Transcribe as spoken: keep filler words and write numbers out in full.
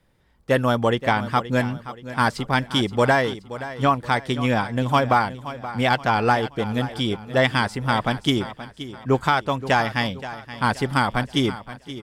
แต่หน่วยบริการรับเงินห้าสิบพันกีบบ่ได้ย้อนค่าขี้เหงื่อหนึ่งร้อยบาทมีอัตราไล่เป็นเงินกีบได้ห้าสิบห้าพันกีบลูกค้าต้องจ่ายให้ห้าสิบห้าพันกีบ